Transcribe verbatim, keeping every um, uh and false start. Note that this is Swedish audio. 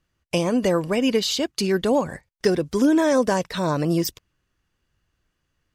And they're ready to ship to your door. Go to Blue Nile dot com and use